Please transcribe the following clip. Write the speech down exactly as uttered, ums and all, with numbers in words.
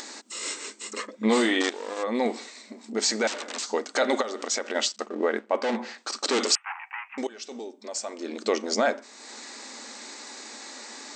Ну и, ну, да всегда происходит. Ну, каждый про себя примерно что такое говорит. Потом, кто это встанет, тем более, что было на самом деле, никто же не знает.